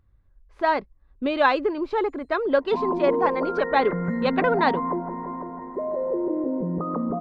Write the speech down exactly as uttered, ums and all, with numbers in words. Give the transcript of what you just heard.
Sir, మీరు ఐదు నిమిషాల క్రితం లొకేషన్ చేరుతానని చెప్పారు. ఎక్కడ ఉన్నారు?